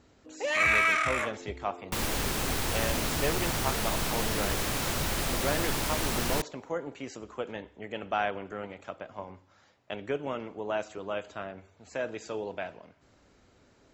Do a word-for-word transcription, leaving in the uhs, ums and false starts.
and making color density of coffee. And today we're going to talk about home grinder. The grinder is probably the most important piece of equipment you're going to buy when brewing a cup at home. And a good one will last you a lifetime, and sadly so will a bad one.